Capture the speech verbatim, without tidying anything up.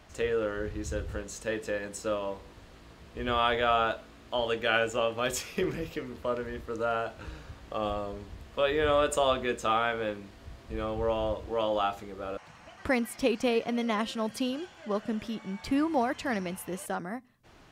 Taylor, he said Prince Tay Tay, and so, you know, I got all the guys on my team making fun of me for that. Um, but you know, it's all a good time, and you know, we're all we're all laughing about it. Prince Tay Tay and the national team will compete in two more tournaments this summer.